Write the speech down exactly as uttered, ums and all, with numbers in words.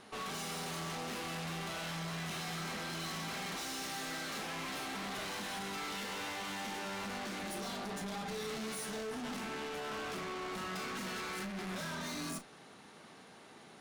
Driving slow.